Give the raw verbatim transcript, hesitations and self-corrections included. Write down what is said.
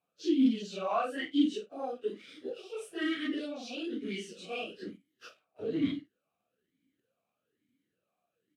idiota idiota, o que você está abrangendo por esse jeito? Olha,